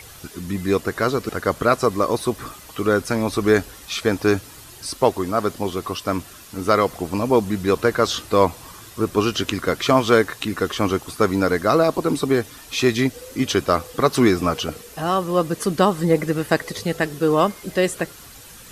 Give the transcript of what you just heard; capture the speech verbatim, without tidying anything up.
bibliotekarza to taka praca dla osób, które cenią sobie święty spokój, nawet może kosztem zarobków, no bo bibliotekarz to wypożyczy kilka książek, kilka książek ustawi na regale, a potem sobie siedzi i czyta. Pracuje znaczy. O, byłoby cudownie, gdyby faktycznie tak było. I to jest tak